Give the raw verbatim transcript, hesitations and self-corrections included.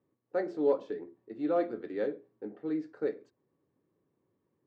Thanks for watching. If you like the video, then please click